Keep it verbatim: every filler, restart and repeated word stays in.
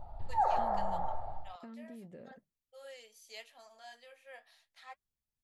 不停跟的话，当地的对携程的，就是它